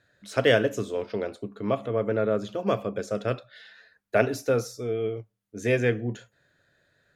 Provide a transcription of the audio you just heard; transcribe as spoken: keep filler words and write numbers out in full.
Das hat er ja letzte Saison schon ganz gut gemacht, aber wenn er da sich noch mal verbessert hat, dann ist das, äh, sehr, sehr gut.